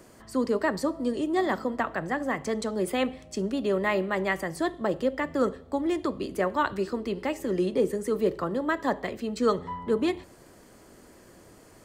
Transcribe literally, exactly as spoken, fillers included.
Dù thiếu cảm xúc nhưng ít nhất là không tạo cảm giác giả chân cho người xem. Chính vì điều này mà nhà sản xuất Bảy Kiếp Cát Tường cũng liên tục bị réo gọi vì không tìm cách xử lý để Dương Siêu Việt có nước mắt thật tại phim trường. Được biết,